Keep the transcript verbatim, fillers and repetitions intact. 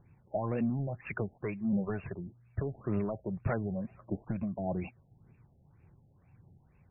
while at New Mexico State University, Pilcher elected president of the student body.